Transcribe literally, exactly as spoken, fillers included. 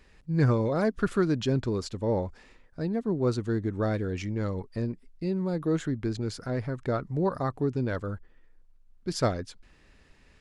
No, I prefer the gentlest of all. I never was a very good rider, as you know, and in my grocery business I have got more awkward than ever. Besides,